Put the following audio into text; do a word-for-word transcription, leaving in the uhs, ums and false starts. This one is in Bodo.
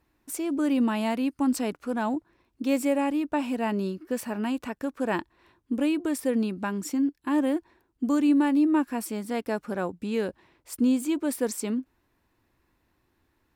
माखासे बोरिमायारि पन्चायतफोराव, गेजेरारि बाहेरानि गोसारनाय थाखोफोरा ब्रै बोसोरनि बांसिन आरो बोरिमानि माखासे जायगाफोराव बेयो स्निजि बोसोरसिम।